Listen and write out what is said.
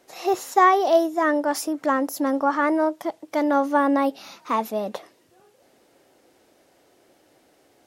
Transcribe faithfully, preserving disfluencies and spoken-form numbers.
Hithau ei ddangos i blant mewn gwahanol ganolfannau hefyd.